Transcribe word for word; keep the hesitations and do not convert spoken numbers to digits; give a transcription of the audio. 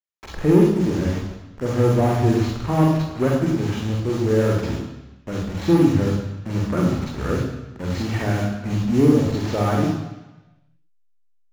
pays today for her by his prompt recognition of the rarity of seeing her in the present spirit as he had in view of society